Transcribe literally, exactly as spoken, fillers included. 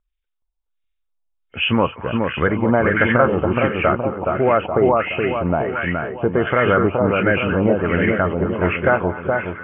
Шмотка. В оригинале эта фраза звучит так. Who are space tonight? С этой фразы обычно начинается занятие в американских кружках.